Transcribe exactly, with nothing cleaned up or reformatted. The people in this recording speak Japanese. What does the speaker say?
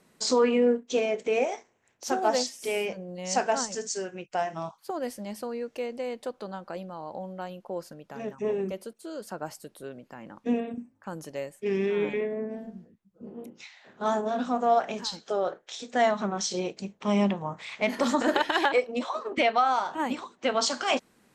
そういう系でそうで探しすて、ね。探しはい。つつみたいな。そうですね。そういう系で、ちょっとなんか今はオンラインコースみたいなのも受うんけつつ、探しつつみたいなうん。うん。感じです。うはい。ーん。あー、なるほど。え、はい。ちょっと聞きたいお話いっぱいあるわ。えっと、え、日本では、はい。日本では社会